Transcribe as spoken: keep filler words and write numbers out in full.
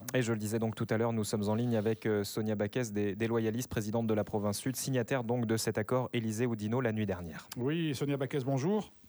Et je le disais donc tout à l'heure, nous sommes en ligne avec Sonia Baquès des, des Loyalistes, présidente de la province Sud, signataire donc de cet accord Élysée-Oudinot la nuit dernière. Oui, Sonia Baquès, bonjour.